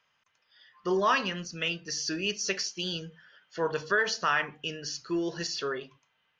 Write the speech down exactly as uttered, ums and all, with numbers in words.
The Lions made the Sweet Sixteen for the first time in school history.